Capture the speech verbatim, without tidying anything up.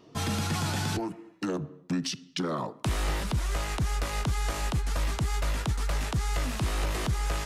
Work that bitch out.